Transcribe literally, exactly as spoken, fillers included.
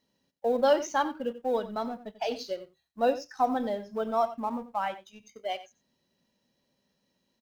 Although some could afford mummification, most commoners were not mummified due to the expense.